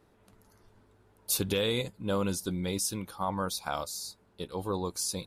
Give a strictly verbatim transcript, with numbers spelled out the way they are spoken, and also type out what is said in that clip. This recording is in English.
Today known as the Mason Commerce House, it overlooks Saint